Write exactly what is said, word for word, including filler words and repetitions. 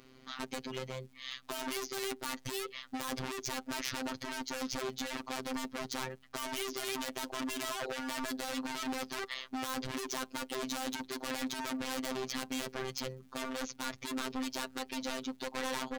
হাতে তুলে দেন। কংগ্রেস দলের প্রার্থী মাধুরী চাকমার সমর্থনে চলছে জোর কদমে প্রচার। কংগ্রেস দলের নেতাকর্মীরাও অন্যান্য দলগুলোর মতো মাধুরী চাকমাকে জয়যুক্ত করার জন্য ময়দানে ঝাঁপিয়ে পড়েছেন। কংগ্রেস প্রার্থী মাধুরী চাকমাকে জয়যুক্ত করার আহ্বান